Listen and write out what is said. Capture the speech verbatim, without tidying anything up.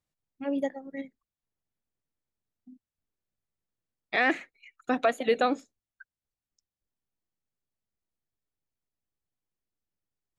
Ah oui, d'accord, ouais. Ah, faut pas passer le temps.